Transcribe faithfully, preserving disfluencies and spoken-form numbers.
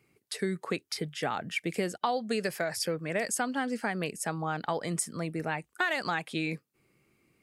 too quick to judge, because I'll be the first to admit it. Sometimes if I meet someone, I'll instantly be like, I don't like you.